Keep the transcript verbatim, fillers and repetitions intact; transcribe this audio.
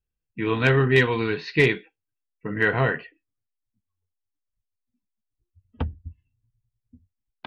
You will never be able to escape from your heart.